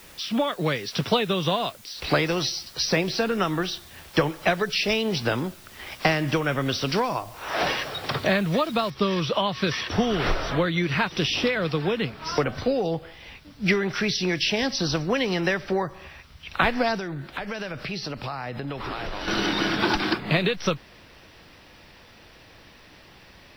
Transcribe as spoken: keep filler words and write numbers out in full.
Smart ways to play those odds. Play those same set of numbers. Don't ever change them. And don't ever miss a draw. And what about those office pools where you'd have to share the winnings? With a pool, you're increasing your chances of winning, and therefore, I'd rather I'd rather have a piece of the pie than no pie at all. And it's a